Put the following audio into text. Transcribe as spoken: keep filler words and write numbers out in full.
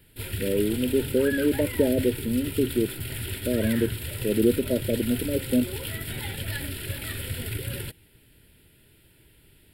Daí me deixou meio baqueado assim, porque, caramba, poderia ter passado muito mais tempo